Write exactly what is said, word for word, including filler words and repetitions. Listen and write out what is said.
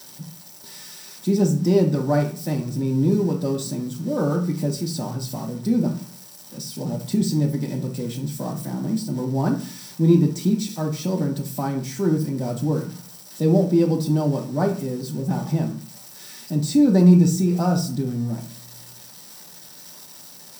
Jesus did the right things, and he knew what those things were because he saw his Father do them. This will have two significant implications for our families. Number one, we need to teach our children to find truth in God's Word. They won't be able to know what right is without him. And two, they need to see us doing right.